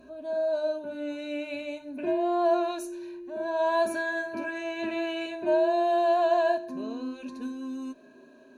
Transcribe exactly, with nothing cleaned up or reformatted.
The wind blows hasn't really mattered to